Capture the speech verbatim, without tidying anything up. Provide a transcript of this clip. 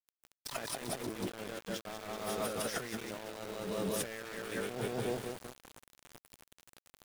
I think we did uh, treating all fair.